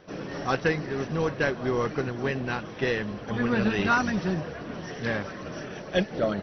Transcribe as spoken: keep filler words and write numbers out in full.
I think there was no doubt we were going to win that game and we win the league. Darlington. Yeah. And going.